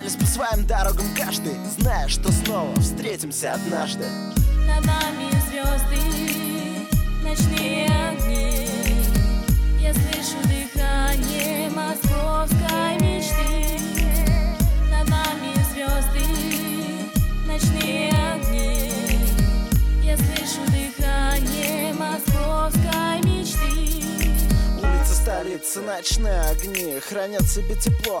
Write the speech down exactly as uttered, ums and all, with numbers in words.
По своим дорогам каждый, зная, что снова встретимся однажды. Над нами звезды, ночные огни. Я слышу дыхание московской мечты. Над нами звезды, ночные огни. Я слышу дыхание московской мечты. Улицы столицы, ночные огни хранят в себе тепло.